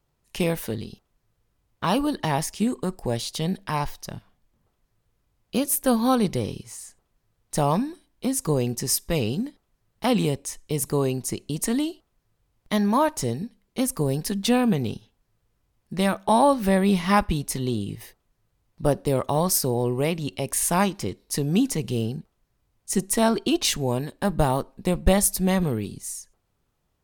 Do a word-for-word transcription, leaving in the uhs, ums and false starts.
carefully. I will ask you a question after. It's the holidays. Tom is going to Spain, Elliot is going to Italy, and Martin is going to Germany. They're all very happy to leave, but they're also already excited to meet again to tell each one about their best memories.